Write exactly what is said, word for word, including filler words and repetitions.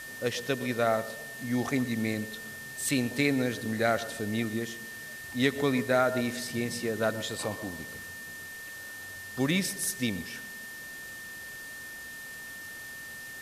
a estabilidade e o rendimento de centenas de milhares de famílias e a qualidade e eficiência da administração pública. Por isso decidimos